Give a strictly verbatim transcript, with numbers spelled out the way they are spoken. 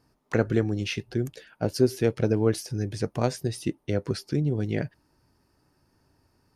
Проблему нищеты, отсутствия продовольственной безопасности и опустынивания